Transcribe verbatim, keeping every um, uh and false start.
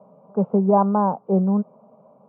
que se llama En un